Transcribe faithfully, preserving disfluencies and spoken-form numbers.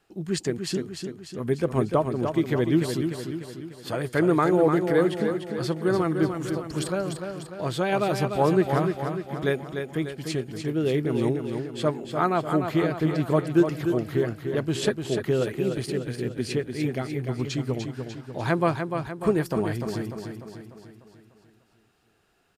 ubestemt, ubestemt tid, tid, og venter på en dom, der måske kan være livstid, så er det fandme mange år, man kan lave en skid, og så begynder man at blive frustreret. Og så er der altså brødende kamp blandt fængselsbetjentene, det ved jeg ikke om nogen, som render og provokerer, det de godt ved, de kan provokere. Jeg blev selv provokeret af en bestemt betjent en gang på politigården, og han var kun efter mig hele tiden.